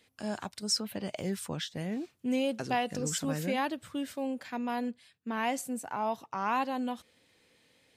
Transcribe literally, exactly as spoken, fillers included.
äh, ab Dressurpferde elf vorstellen? Nee, also, bei ja, Dressurpferdeprüfungen kann man meistens auch A dann noch